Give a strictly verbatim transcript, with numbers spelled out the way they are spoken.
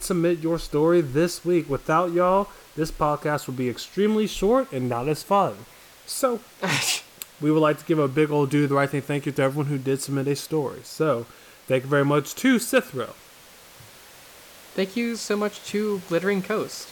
submit your story this week. Without y'all, this podcast will be extremely short and not as fun. So, we would like to give a big old do the right thing thank you to everyone who did submit a story. So, thank you very much to Cithro. Thank you so much to Glittering Coast.